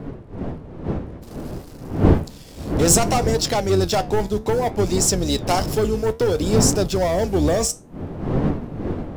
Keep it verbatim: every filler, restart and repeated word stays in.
Exatamente, Camila. De acordo com a polícia militar, foi um motorista de uma ambulância